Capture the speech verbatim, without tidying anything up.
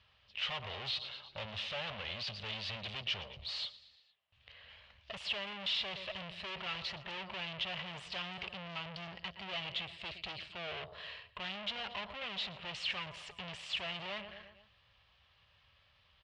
troubles on the families of these individuals. Australian chef and food writer Bill Granger has died in London at the age of fifty-four. Granger operated restaurants in Australia,